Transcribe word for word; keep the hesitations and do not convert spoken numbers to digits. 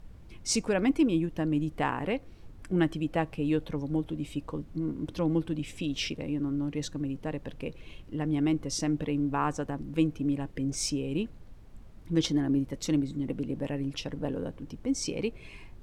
Sicuramente mi aiuta a meditare, un'attività che io trovo molto, difficol- trovo molto difficile. Io non, non riesco a meditare perché la mia mente è sempre invasa da ventimila pensieri, invece nella meditazione bisognerebbe liberare il cervello da tutti i pensieri.